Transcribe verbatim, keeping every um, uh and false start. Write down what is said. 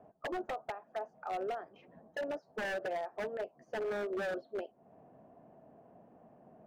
open for breakfast or lunch, famous for their homemade summer roast meat.